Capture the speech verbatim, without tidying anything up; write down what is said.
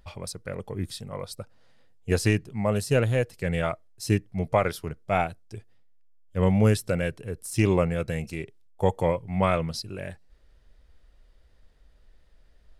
vahva se pelko yksinolosta. Ja sit mä olin siellä hetken ja sit mun parisuhde päättyi. Ja mä muistan, että, että silloin jotenkin koko maailma silleen